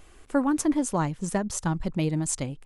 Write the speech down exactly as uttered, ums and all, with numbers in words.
For once in his life, Zeb Stump had made a mistake.